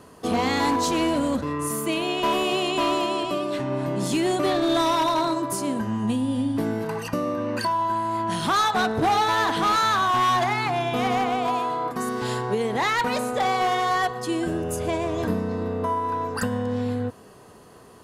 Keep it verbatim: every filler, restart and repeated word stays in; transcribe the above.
Can't you see you belong to me? I'm a poor heart aches with every step you take.